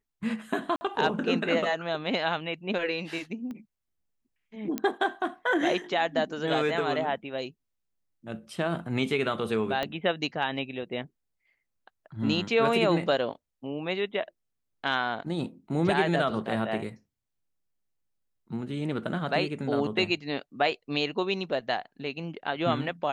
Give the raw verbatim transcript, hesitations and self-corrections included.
आपके फोटो में इंतजार में हमें हमने इतनी बड़ी इंटी दी। भाई चार दांतों से मैं वही खाते हैं तो हमारे बोलूं। हाथी भाई। अच्छा, नीचे के दांतों से वो भी? बाकी सब दिखाने के लिए होते हैं। नीचे हम्म, हो वैसे या कितने? ऊपर हो, मुंह में जो चा... हाँ, नहीं, मुंह में चार कितने दांत दांतों से होते हैं खाता हाथी है। के? मुझे ये नहीं पता ना, हाथी के भाई कितने दांत होते होते हैं। कितने भाई, मेरे को भी नहीं पता, लेकिन जो हमने हम्म।